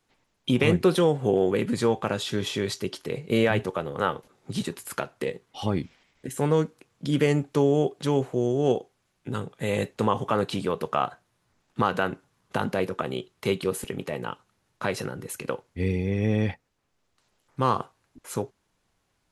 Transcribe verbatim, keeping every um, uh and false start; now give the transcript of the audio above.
イベはい。ント情報をウェブ上から収集してきて、エーアイ とかのな技術使って、はい。でそのイベントを情報をなん、えーっと、まあ、他の企業とか、まあ、団、団体とかに提供するみたいな会社なんですけど、ええ、まあ、そ